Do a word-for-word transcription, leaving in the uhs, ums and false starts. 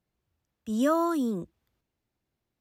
美容院